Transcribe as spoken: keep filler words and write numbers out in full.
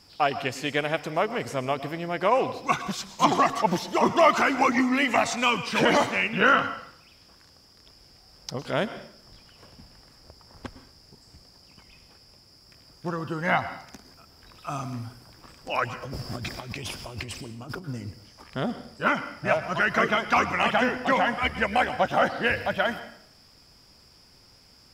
I guess you're going to have to mug me because I'm not giving you my gold. Okay, well, you leave us no choice then. Yeah. Okay. What do we do now? Um, I, I, I guess I guess we mug them then. Huh? Yeah? Yeah. Okay, okay, okay. Go, okay, okay, okay. You mug them. Okay, yeah, okay.